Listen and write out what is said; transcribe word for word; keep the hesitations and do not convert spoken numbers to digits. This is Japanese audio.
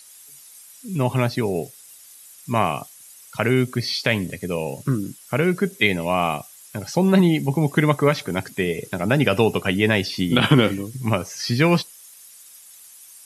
の話を、まあ、軽くしたいんだけど、うん、軽くっていうのは、なんかそんなに僕も車詳しくなくて、なんか何がどうとか言えないし、なるほど。まあ、市場